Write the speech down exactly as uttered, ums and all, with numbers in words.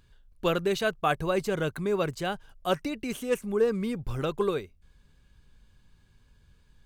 परदेशात पाठवायच्या रकमेवरच्या अति टी.सी.एस.मुळे मी भडकलोय.